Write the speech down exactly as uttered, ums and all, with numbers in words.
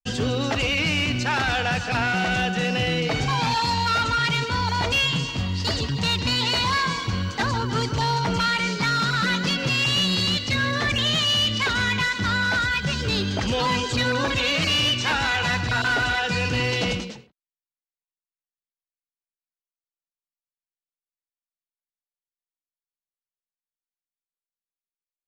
চুরি ছাড়া কাজ নেই। আমার মনে শিখতে দেও তবু তোমার লাজ নেই, চুরি ছাড়া কাজ নেই, মন চুরি ছাড়া কাজ নেই।